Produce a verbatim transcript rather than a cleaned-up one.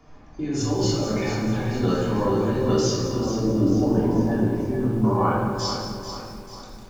He is also a campaigner for a less um, warming and human rights.